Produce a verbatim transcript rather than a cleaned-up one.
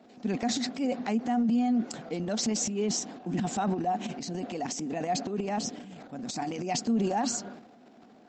Pero el caso es que hay también, eh, no sé si es una fábula, eso de que la sidra de Asturias, cuando sale de Asturias,